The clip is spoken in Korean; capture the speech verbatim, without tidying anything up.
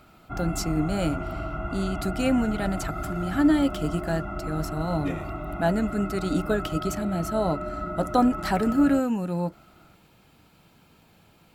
어떤 즈음에 이 두 개의 문이라는 작품이 하나의 계기가 되어서 네. 많은 분들이 이걸 계기 삼아서 어떤 다른 흐름으로